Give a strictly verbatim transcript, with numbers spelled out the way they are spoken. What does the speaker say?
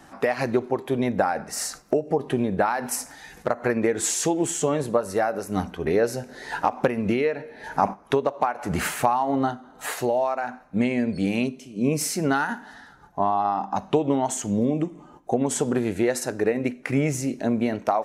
terra de oportunidades, oportunidades para aprender soluções baseadas na natureza, aprender a toda a parte de fauna, flora, meio ambiente e ensinar a, a todo o nosso mundo como sobreviver a essa grande crise ambiental